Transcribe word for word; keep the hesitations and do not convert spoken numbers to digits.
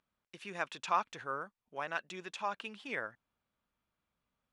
If you have to talk to her, why not do the talking here?